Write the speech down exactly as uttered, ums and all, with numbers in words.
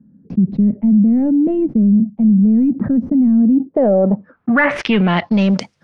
teacher and their amazing and very personality-filled rescue mutt named